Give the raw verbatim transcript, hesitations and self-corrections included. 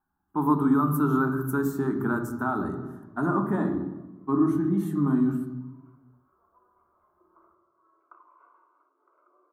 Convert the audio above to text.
powodujące, że chce się grać dalej. Ale okej, okay, poruszyliśmy już